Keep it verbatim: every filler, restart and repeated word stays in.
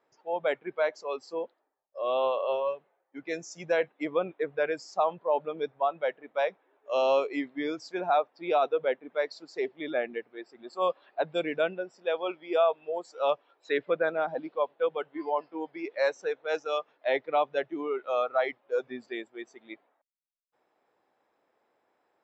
four battery packs also. Uh, uh, you can see that even if there is some problem with one battery pack, uh, we'll still have three other battery packs to safely land it basically. So at the redundancy level, we are most uh, safer than a helicopter, but we want to be as safe as a aircraft that you uh, ride uh, these days basically.